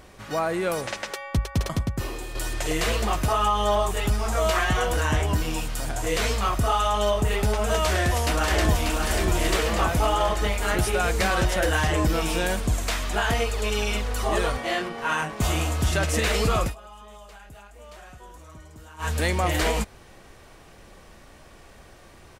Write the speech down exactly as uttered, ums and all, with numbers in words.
Why yo? Uh. It ain't my fault they wanna rhyme like me. It ain't my fault they wanna dress like me. It ain't my fault they not getting money like me. Like me, call them M I G. Shot-T, what up? It ain't my fault.